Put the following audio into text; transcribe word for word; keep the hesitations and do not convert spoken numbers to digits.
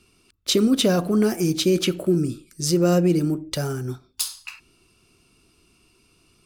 Kimu kyakuna eky'ekikumi ziba abiri mu ttaano.